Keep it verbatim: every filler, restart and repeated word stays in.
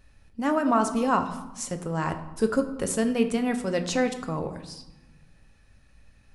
"Now I must be off," said the lad, "to cook the Sunday dinner for the church-goers."